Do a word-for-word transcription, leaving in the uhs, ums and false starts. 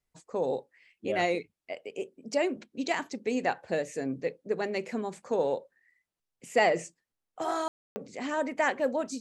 court. You yeah. know, it, don't you don't have to be that person that, that when they come off court says, oh, how did that go? What did